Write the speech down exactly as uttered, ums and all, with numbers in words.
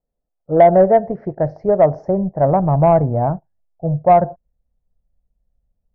La no identificació del centre a la memòria comporta